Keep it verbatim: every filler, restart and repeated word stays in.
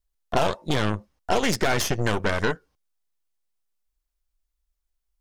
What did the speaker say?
Uh, you know, all these guys should know better.